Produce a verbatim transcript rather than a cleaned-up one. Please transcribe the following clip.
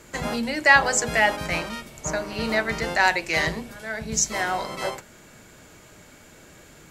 He knew that was a bad thing, so he never did that again. He's now